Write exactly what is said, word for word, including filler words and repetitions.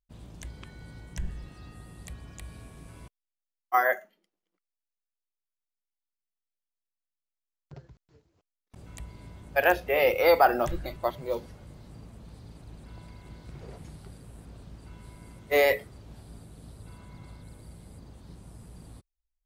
Alright. But that's dead. Everybody knows he can't cross me over. Dead.